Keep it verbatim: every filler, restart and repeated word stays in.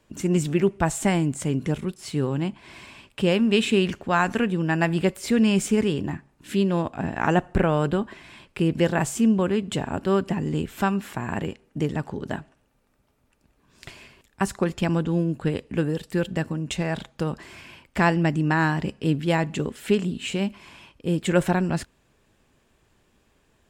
se ne sviluppa senza interruzione, che è invece il quadro di una navigazione serena fino eh, all'approdo che verrà simboleggiato dalle fanfare della coda. Ascoltiamo dunque l'ouverture da concerto Calma di mare e Viaggio felice, e ce lo faranno ascoltare